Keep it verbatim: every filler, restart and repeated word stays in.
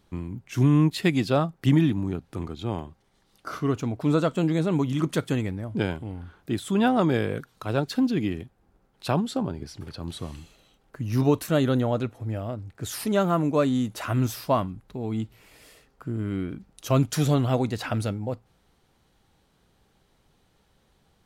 음, 중책이자 비밀 임무였던 거죠. 그렇죠. 뭐 군사작전 중에서는 뭐 일 급 작전이겠네요. 네. 음. 이 순양함의 가장 천적이 잠수함 아니겠습니까? 잠수함. 그 유보트나 이런 영화들 보면 그 순양함과 이 잠수함 또 이 그 전투선하고 이제 잠수함 뭐